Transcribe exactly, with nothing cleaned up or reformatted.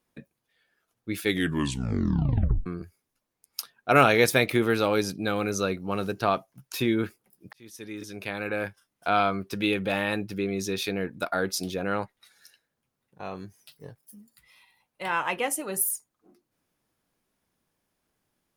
we figured was, um, I don't know. I guess Vancouver is always known as like one of the top two two cities in Canada um, to be a band, to be a musician, or the arts in general. Um, yeah. Yeah, I guess it was